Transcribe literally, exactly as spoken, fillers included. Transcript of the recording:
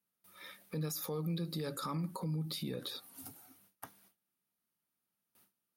wenn das folgende Diagramm kommutiert.